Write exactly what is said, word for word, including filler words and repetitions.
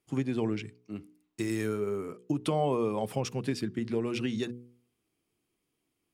trouver des horlogers. Mmh. Et euh, autant euh, en Franche-Comté, c'est le pays de l'horlogerie, il y a